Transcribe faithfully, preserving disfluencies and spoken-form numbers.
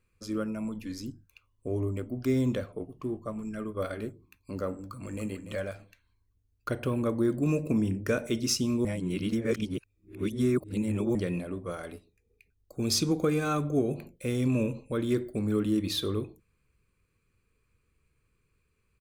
zirwa Namujuzi olwo ne gugenda okutuuka mu Nalubaale nga mugga munene ddala. Katonga gwe gumu ku migga egisinga obunene eririba wejeeko ennene obungi Nalubaale. Ku nsibuko yaagwo emu waliyo ekkuumiro ly'ebisolo